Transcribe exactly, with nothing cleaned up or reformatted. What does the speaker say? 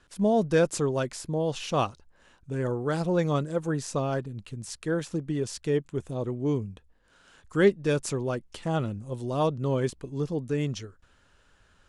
Small debts are like small shot. They are rattling on every side and can scarcely be escaped without a wound. Great debts are like cannon, of loud noise but little danger.